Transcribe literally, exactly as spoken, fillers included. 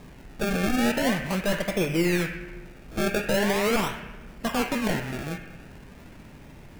เออก็ทำตัวปกติดีเออเจอเลยล่ะถ้าเขาคิดแบบนี้